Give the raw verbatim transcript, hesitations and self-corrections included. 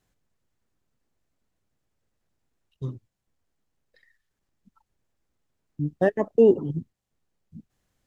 मैं आपको